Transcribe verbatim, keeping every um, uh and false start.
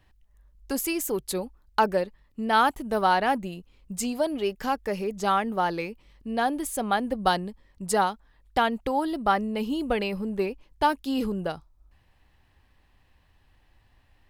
ਤੁਸੀਂ ਸੋਚੋ, ਅਗਰ ਨਾਥ-ਦਵਾਰਾ ਦੀ ਜੀਵਨ-ਰੇਖਾ ਕਹੇ ਜਾਣ ਵਾਲੇ ਨੰਦ-ਸਮੰਦ ਬੰਨ੍ਹ ਜਾਂ ਟਾਂਟੋਲ ਬੰਨ੍ਹ ਨਹੀਂ ਬਣੇ ਹੁੰਦੇ ਤਾਂ ਕੀ ਹੁੰਦਾ?